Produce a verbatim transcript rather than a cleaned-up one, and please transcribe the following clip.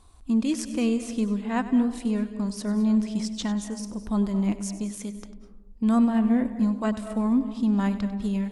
In this case, he would have no fear concerning his chances upon the next visit, no matter in what form he might appear.